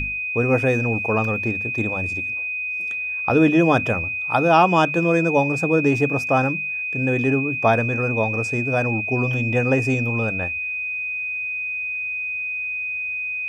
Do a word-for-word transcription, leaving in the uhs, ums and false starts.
ഒരുപക്ഷെ ഇതിനെ ഉൾക്കൊള്ളാൻ തുടങ്ങി തീരുമാനിച്ചിരിക്കുന്നു. അത് വലിയൊരു മാറ്റമാണ്. അത് ആ മാറ്റം എന്ന് പറയുന്നത് കോൺഗ്രസ് പോലെ ദേശീയ പ്രസ്ഥാനത്തിൻ്റെ വലിയൊരു പാരമ്പര്യമുള്ളൊരു കോൺഗ്രസ് ഇത് കാരണം ഉൾക്കൊള്ളുന്നു, ഇൻറ്റേർണലൈസ് ചെയ്യുന്നുള്ളത് തന്നെ